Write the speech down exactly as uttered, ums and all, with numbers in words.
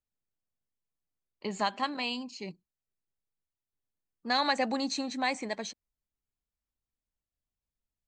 Exatamente. Não, mas é bonitinho demais, sim. Dá pra